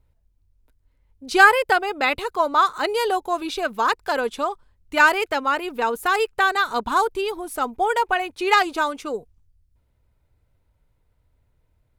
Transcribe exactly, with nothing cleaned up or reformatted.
જ્યારે તમે બેઠકોમાં અન્ય લોકો વિશે વાત કરો છો ત્યારે તમારી વ્યાવસાયિકતાના અભાવથી હું સંપૂર્ણપણે ચિડાઈ જાઉં છું.